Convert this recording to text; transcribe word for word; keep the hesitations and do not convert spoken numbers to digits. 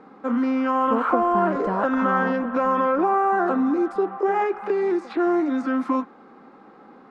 Vocalfy dot com. I need to break these chains and forget.